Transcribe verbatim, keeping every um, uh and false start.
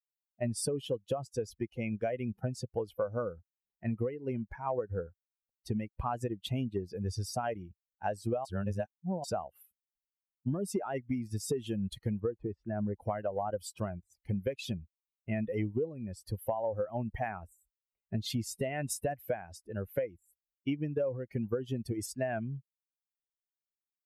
and social justice became guiding principles for her and greatly empowered her to make positive changes in the society as well as herself. Mercy Igbe's decision to convert to Islam required a lot of strength, conviction, and a willingness to follow her own path, and she stands steadfast in her faith, even though her conversion to Islam